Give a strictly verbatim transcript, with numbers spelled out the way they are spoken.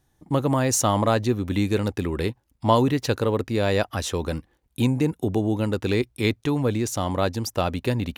മകമായ സാമ്രാജ്യവിപുലീകരണത്തിലൂടെ മൗര്യ ചക്രവർത്തിയായ അശോകൻ ഇന്ത്യൻ ഉപഭൂഖണ്ഡത്തിലെ ഏറ്റവും വലിയ സാമ്രാജ്യം സ്ഥാപിക്കാനിരിക്കെ